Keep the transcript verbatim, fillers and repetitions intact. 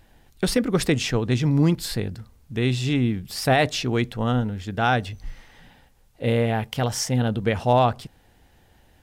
Eu sempre gostei de show, desde muito cedo. Desde sete, oito anos de idade. É aquela cena do berroque.